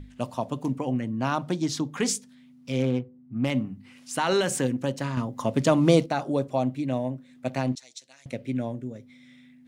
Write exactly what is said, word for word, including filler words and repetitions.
เราขอบพระคุณพระองค์ในนามพระเยซูคริสต์เอเมนสรรเสริญพระเจ้าขอพระเจ้าเมตตาอวยพรพี่น้องประทานชัยชนะให้แก่พี่น้องด้วย